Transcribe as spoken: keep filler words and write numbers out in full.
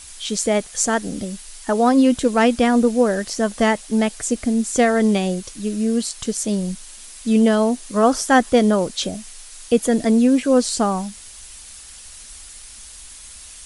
she said suddenly. "I want you to write down the words of that Mexican serenade you used to sing. You know, Rosa de Noche. It's an unusual song."